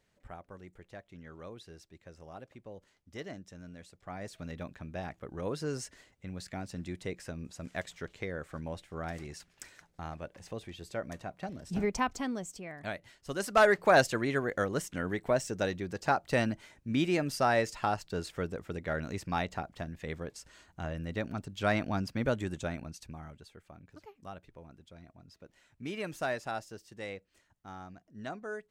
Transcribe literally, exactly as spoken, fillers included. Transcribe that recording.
properly protecting your roses, because a lot of people didn't, and then they're surprised when they don't come back. But roses in Wisconsin do take some some extra care for most varieties. Uh, but I suppose we should start my top ten list. You have huh? your top ten list here. All right. So this is by request. A reader re- or listener requested that I do the top ten medium-sized hostas for the for the garden, at least my top ten favorites. Uh, and they didn't want the giant ones. Maybe I'll do the giant ones tomorrow just for fun, because okay. a lot of people want the giant ones. But medium-sized hostas today. Um, number